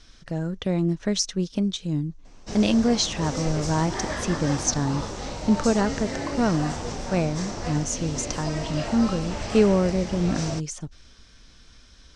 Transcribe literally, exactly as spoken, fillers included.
ago, during the first week in June, an English traveller arrived at Siebenstein and put up at the Krone, where, as he was tired and hungry, he ordered an early supper.